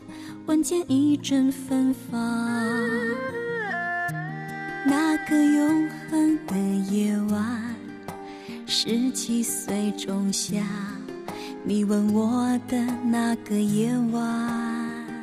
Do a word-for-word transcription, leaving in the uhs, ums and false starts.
晚间一阵芬芳。那个永恒的夜晚，十七岁仲夏，你吻我的那个夜晚。